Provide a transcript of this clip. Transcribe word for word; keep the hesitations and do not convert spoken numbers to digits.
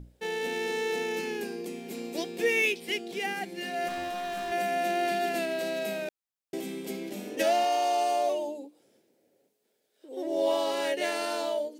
We'll be together. No one else.